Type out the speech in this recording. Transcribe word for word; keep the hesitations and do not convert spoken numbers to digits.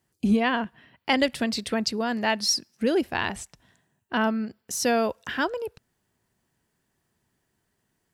Yeah. End of twenty twenty-one. That's really fast. Um, so how many